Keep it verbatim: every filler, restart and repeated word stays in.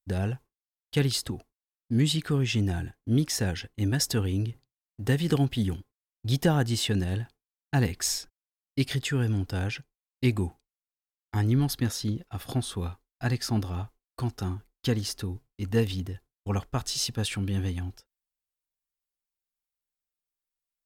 Dahl, Callisto. Musique originale, mixage et mastering, David Rampillon. Guitare additionnelle, Alex. Écriture et montage, Ego. Un immense merci à François, Alexandra, Quentin, Callisto et David pour leur participation bienveillante.